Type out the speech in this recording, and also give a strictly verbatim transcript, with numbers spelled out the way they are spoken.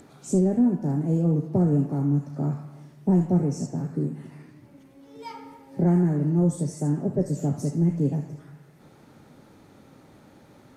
Siellä rantaan ei ollut paljonkaan matkaa, vain parisataa kyynärää. Rannalle noustessaan opetuslapset näkivät,